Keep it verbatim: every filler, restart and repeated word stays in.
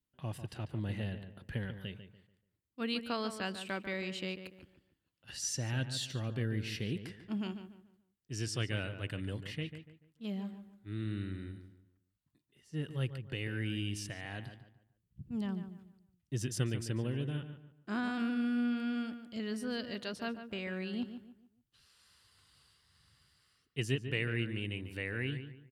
off the top of my head, apparently. What do you call a sad strawberry shake? A sad strawberry shake? Mm-hmm. Is this like a like a milkshake? Yeah. Mm. Is it like berry sad? No. Is it something similar to that? Um, it is a. It does have berry. Is it berry meaning very?